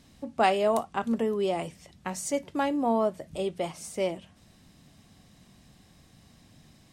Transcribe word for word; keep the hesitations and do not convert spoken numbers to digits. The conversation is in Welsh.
bioamrywiaeth a sut mae modd ei fesur.